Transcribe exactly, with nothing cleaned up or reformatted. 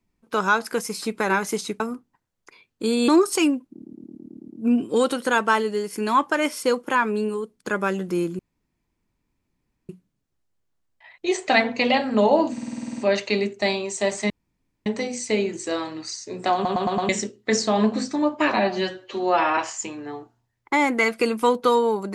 doutor House que eu assisti, parava, assisti. E não sei, um outro trabalho dele, assim, não apareceu pra mim outro trabalho dele. Estranho, porque ele é novo, acho que ele tem sessenta e seis anos. Então, esse pessoal não costuma parar de atuar assim, não. É, deve que ele voltou